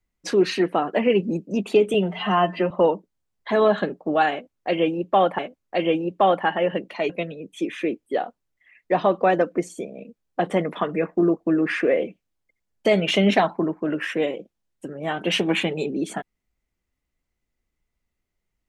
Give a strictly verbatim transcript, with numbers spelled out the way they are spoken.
处释放，但是你一一贴近他之后，他又会很乖，哎，人一抱他，哎，人一抱他，他又很开心跟你一起睡觉，然后乖的不行啊，在你旁边呼噜呼噜睡，在你身上呼噜呼噜睡，怎么样？这是不是你理想？